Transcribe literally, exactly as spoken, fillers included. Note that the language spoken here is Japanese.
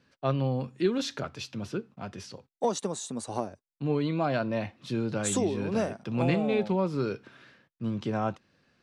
あの、ヨルシカって知ってます？アーティスト。あ、知ってます、知ってます。はい。もう今やね、じゅう代、にじゅう代って、もう年齢問わず人気なアーティスト。